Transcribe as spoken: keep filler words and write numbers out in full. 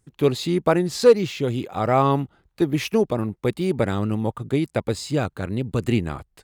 تلسی پنٕنۍ سٲری شٲہی آرام تہٕ وشنو پنُن پتی بناونہٕ مۄکھٕ گٔیہ تپسیا کرنہِ بدری ناتھ۔